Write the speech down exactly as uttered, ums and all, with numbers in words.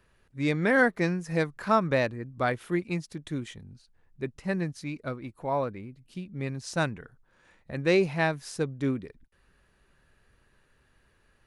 The Americans have combated by free institutions the tendency of equality to keep men asunder, and they have subdued it.